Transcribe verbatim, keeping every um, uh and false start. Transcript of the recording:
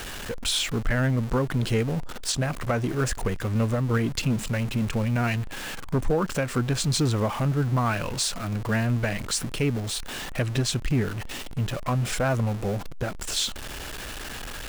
Phipps, repairing a broken cable snapped by the earthquake of November eighteenth, nineteen twenty-nine, report that for distances of a hundred miles on the Grand Banks, the cables have disappeared into unfathomable depths.